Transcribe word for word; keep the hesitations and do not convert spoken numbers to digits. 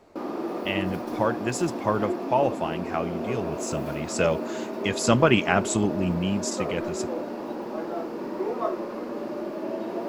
And part this is part of qualifying how you deal with somebody. So if somebody absolutely needs to get this